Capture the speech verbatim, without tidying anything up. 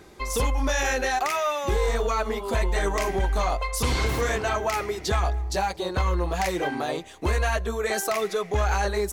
Superman that, oh, yeah, why me crack that Robocop? Super friend, now why me jock? Jocking on them, hate them, man. When I do that, Soldier Boy, I let